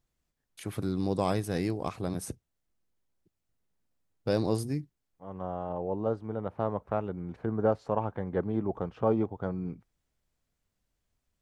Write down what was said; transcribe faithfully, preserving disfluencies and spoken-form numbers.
شوف الموضة عايزة ايه واحلى مسا. فاهم قصدي؟ انا والله يا زميلي انا فاهمك فعلا ان الفيلم ده الصراحه كان جميل وكان شيق وكان